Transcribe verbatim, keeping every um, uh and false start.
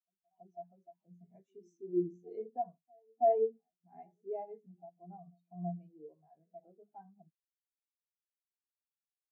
很想很想很想要去试一试。诶，这种在马来西亚跟新加坡那种从来没有的嘛，人家都是放很